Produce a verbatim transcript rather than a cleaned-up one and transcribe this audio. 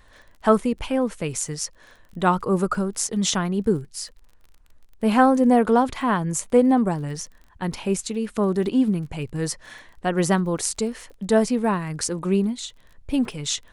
healthy pale faces, dark overcoats and shiny boots. They held in their gloved hands thin umbrellas and hastily folded evening papers that resembled stiff, dirty rags of greenish, pinkish,